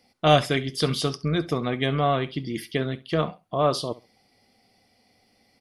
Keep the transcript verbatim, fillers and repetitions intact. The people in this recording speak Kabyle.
Ah, tagi d tamsalt-nniḍen, agama i k-id-yefkan akka, ɣas ɣer.